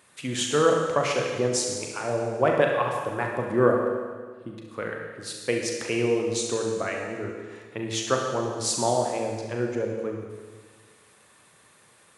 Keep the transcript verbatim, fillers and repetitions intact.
If you stir up Prussia against me, I'll wipe it off the map of Europe, he declared, his face pale and distorted by anger, and he struck one of his small hands energetically